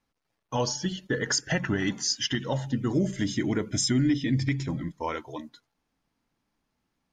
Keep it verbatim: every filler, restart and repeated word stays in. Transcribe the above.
Aus Sicht der Expatriates steht oft die berufliche oder persönliche Entwicklung im Vordergrund.